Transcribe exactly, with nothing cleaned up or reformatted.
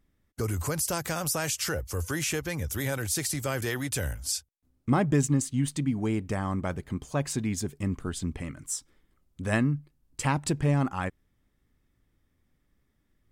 Go to quince.com slash trip for free shipping and three sixty-five day returns. My business used to be weighed down by the complexities of in-person payments. Then, Tap to Pay on iPhone.